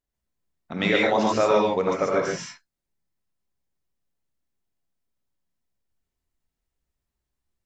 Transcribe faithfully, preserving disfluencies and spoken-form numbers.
Amiga, ¿cómo has estado? Buenas tardes.